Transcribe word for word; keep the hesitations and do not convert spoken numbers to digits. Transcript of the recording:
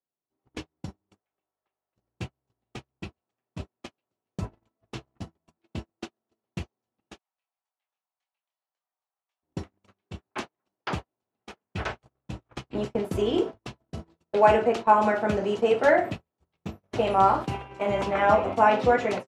You can see the white opaque polymer from the B paper came off and is now applied to our trinket.